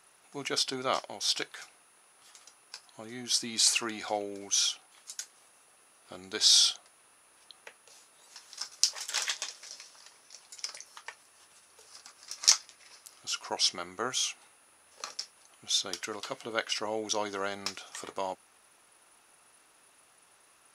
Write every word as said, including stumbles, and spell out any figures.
we'll just do that. I'll stick, I'll use these three holes and this as cross members. Let's say drill a couple of extra holes either end for the barb.